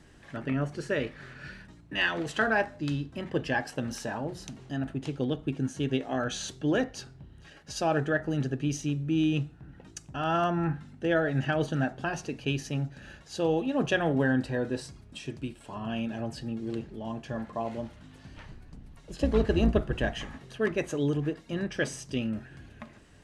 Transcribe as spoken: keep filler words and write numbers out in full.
Nothing else to say. Now we'll start at the input jacks themselves, and if we take a look, we can see they are split, soldered directly into the P C B. Um, they are housed in that plastic casing, so you know, general wear and tear, this should be fine. I don't see any really long-term problem. Let's take a look at the input protection. That's where it gets a little bit interesting.